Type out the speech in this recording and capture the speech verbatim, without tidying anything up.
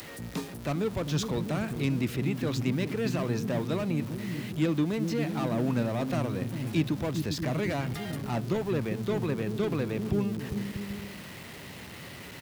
També el pots escoltar en diferit els dimecres a les deu de la nit i el diumenge a la una de la tarda. I t'ho pots descarregar a w w w punt